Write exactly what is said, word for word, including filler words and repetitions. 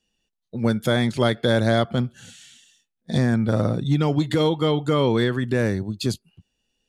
when things like that happen. And, uh, you know, we go, go, go every day. We just